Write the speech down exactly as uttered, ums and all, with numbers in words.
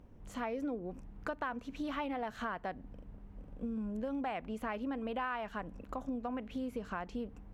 ไซส์หนูก็ตามที่พี่ให้นั่นแหละค่ะแต่เรื่องแบบดีไซน์ที่มันไม่ได้อะค่ะก็คงต้องเป็นพี่สิคะที่